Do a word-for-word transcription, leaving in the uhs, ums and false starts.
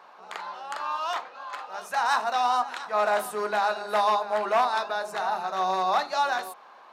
زهرا یا رسول الله مولا ابا زهرا یا رسول